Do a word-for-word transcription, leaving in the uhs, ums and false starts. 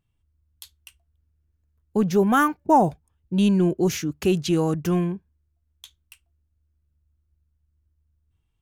Òjò máa ń pọ̀ nínú oṣù keje ọdún.